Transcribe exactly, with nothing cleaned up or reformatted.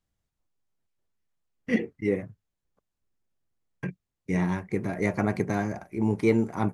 Iya. Ya kita ya karena kita mungkin